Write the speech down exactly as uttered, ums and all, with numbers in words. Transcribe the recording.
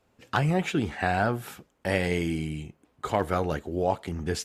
I actually have a Carvel like walking distance